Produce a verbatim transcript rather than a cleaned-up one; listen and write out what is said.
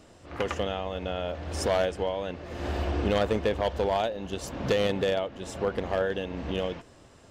Coach Ronell and uh, Sly as well, and you know I think they've helped a lot, and just day in day out, just working hard, and you know